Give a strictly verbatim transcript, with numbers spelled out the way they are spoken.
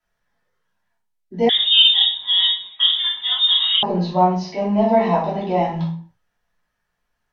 This happens once can never happen again.